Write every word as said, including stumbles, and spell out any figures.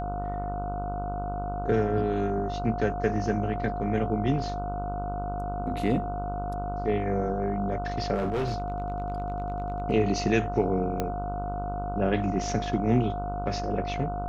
Euh, sinon, tu as, t'as des Américains comme Mel Robbins. Ok. C'est euh, une actrice à la base. Et elle est célèbre pour euh, la règle des cinq secondes passées à l'action.